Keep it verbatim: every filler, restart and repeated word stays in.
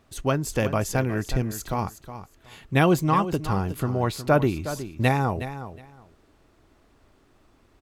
Wednesday by Senator Tim Scott. Now is not the time for more studies. Now.